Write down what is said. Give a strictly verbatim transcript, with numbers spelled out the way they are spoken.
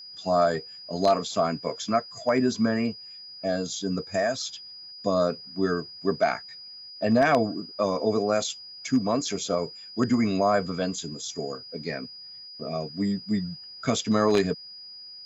supply a lot of signed books. Not quite as many as in the past, but we're we're back. And now, uh, over the last two months or so, we're doing live events in the store again. Uh, we we customarily have